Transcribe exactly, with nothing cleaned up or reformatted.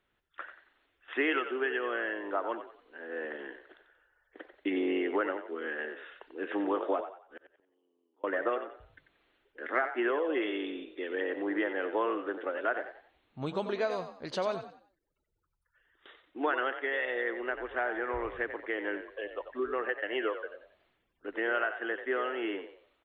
Sí, lo tuve yo en Gabón. Eh, y bueno, pues es un buen jugador. Un goleador, rápido y que ve muy bien el gol dentro del área. ¿Muy complicado el chaval? Bueno, es que una cosa yo no lo sé porque en, el, en los clubes no los he tenido, pero lo he tenido en la selección y,